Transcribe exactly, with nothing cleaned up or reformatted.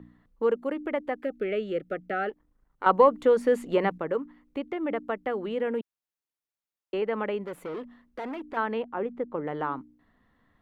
ஒரு குறிப்பிடத்தக்க பிழை ஏற்பட்டால், அபோப்டோசிஸ் எனப்படும் திட்டமிடப்பட்ட உயிரணு சேதமடைந்த செல் தன்னைத்தானே அழித்துக் கொள்ளலாம்.